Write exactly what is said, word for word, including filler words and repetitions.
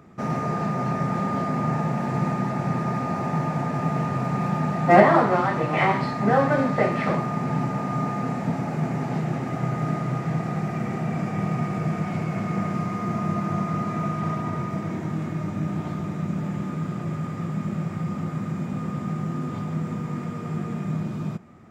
Now arriving at Melbourne Central.